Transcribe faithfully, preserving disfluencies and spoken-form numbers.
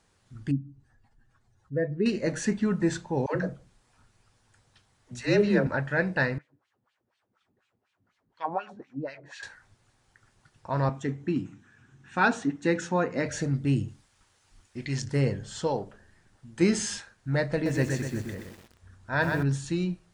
B. When we execute this code, J V M at runtime calls X on object B. First, it checks for X in B. It is there. So this method is executed, and we will see